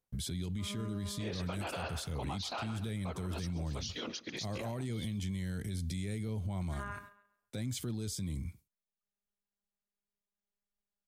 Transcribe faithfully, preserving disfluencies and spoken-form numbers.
so you'll be sure to receive our next episode each Tuesday and Thursday morning. Our audio engineer is Diego Huaman. Thanks for listening.